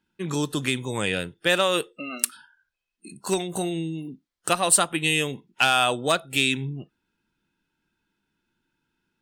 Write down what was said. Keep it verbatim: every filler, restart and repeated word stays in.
yung go-to game ko ngayon. Pero, mm. kung kung kakausapin nyo yung uh, what game